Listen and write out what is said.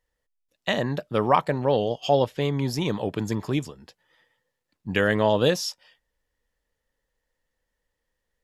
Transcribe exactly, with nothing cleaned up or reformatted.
And the Rock and Roll Hall of Fame Museum opens in Cleveland. During all this,